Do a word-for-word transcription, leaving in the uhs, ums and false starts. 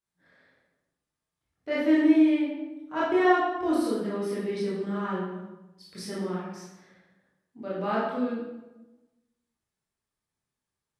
Pe femeie abia poți să o deosebești de una albă, spuse Marx. Bărbatul